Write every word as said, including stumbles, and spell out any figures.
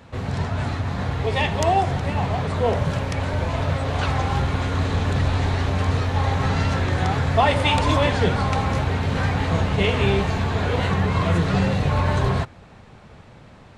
Was that cool? Yeah, that was cool. Five feet two inches. Katie.